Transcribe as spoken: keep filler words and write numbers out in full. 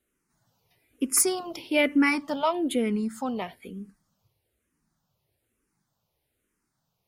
It seemed he had made the long journey for nothing.